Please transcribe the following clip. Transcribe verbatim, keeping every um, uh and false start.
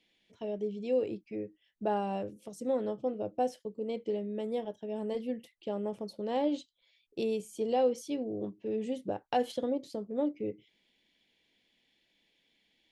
à travers des vidéos et que, bah, forcément, un enfant ne va pas se reconnaître de la même manière à travers un adulte qu'un enfant de son âge. Et c'est là aussi où on peut juste, bah, affirmer tout simplement que